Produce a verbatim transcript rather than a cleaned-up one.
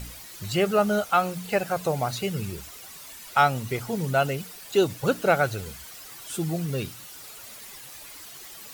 जेब्लानो आं खेरखाथ' मासे नुयो, आं बेखौ नुनानै जोबोद रागा जोङो। सुबुं नै